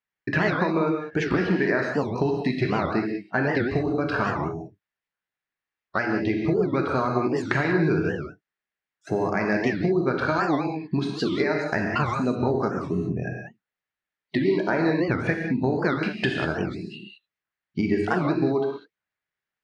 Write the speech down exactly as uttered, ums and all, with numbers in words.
Teilkomme, besprechen wir erst noch kurz die Thematik einer Depotübertragung. Eine Depotübertragung ist keine Hürde. Vor einer Depotübertragung muss zuerst ein passender Broker gefunden werden. Den einen perfekten Broker gibt es allerdings nicht. Jedes Angebot